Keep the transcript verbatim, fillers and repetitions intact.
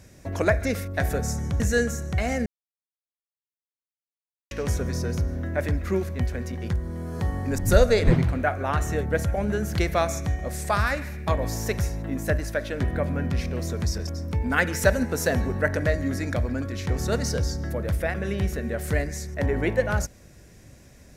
Collective efforts, citizens and digital services have improved in twenty eighteen. In the survey that we conducted last year, respondents gave us a five out of six in satisfaction with government digital services. ninety-seven percent would recommend using government digital services for their families and their friends, and they rated us